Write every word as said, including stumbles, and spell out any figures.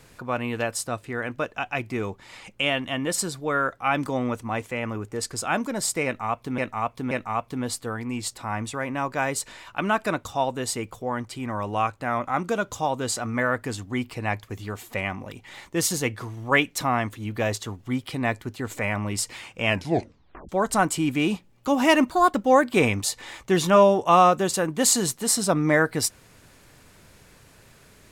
about any of that stuff here, and but I, I do, and and this is where I'm going with my family with this, because I'm going to stay an optimist, an optimist, an optimist during these times right now, guys. I'm not going to call this a quarantine or a lockdown. I'm going to call this America's reconnect with your family. This is a great time for you guys to reconnect with your families, and sports on T V. Go ahead and pull out the board games. There's no, uh, there's a, this is this is America's.